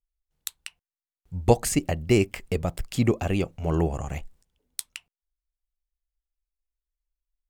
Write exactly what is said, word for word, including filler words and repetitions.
Boksi adek e bath kido ariyo moluorore.